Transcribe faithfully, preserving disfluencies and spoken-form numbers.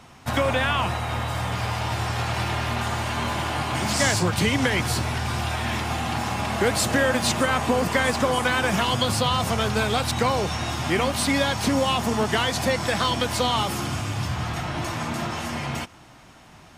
Go down. These guys were teammates. Good spirited scrap. Both guys going at it, helmets off, and then let's go. You don't see that too often where guys take the helmets off.